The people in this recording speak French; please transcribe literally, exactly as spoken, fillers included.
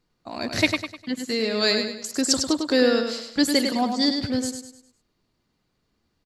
Ouais, très compliqué, c'est ouais. Parce que surtout que plus elle grandit, plus